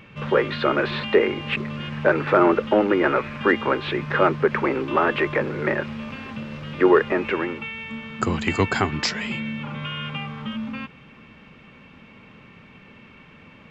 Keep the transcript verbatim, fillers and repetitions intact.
place on a stage, and found only in a frequency caught between logic and myth. You were entering Código Country.